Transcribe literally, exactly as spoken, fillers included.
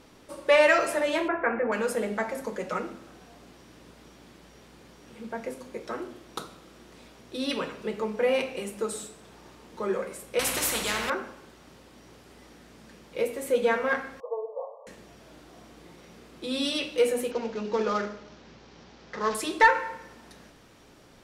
pero se veían bastante buenos. El empaque es coquetón. El empaque es coquetón. Y bueno, me compré estos colores. Este se llama... Este se llama... Y es así como que un color rosita.